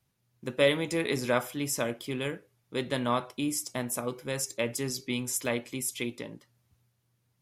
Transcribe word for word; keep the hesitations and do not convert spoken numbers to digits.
The perimeter is roughly circular, with the northeast and southwest edges being slightly straightened.